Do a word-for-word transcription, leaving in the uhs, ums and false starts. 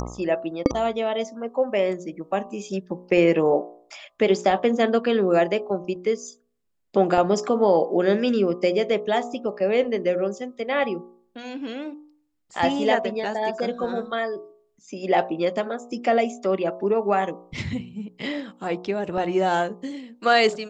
si la piñata va a llevar eso me convence, yo participo, pero, pero estaba pensando que en lugar de confites pongamos como unas mini botellas de plástico que venden de ron centenario. Ujú. Así Sí, la las de piñata va a plástico, ser como ajá. mal, si la piñata mastica la historia, puro guaro. Ay, qué barbaridad. Mae, sí